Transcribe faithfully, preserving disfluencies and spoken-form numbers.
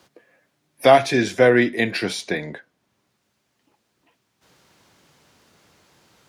That is very interesting.